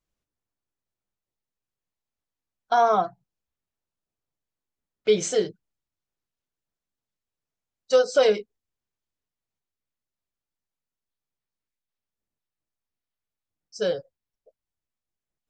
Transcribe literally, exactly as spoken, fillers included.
嗯，笔试就所以是